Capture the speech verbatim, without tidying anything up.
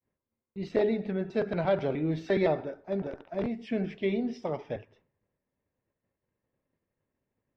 Isali n tmettant n Haǧer yusa-aɣ-d anda ara yettunefk-ines teɣfalt.